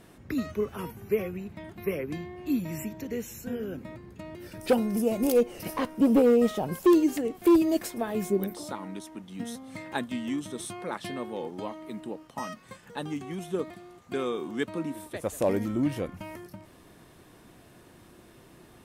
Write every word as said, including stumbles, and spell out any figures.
People are very, very easy to discern. Drum D N A, activation, Phoenix Rising. When sound is produced and you use the splashing of a rock into a pond and you use the, the ripple effect. It's a solid illusion.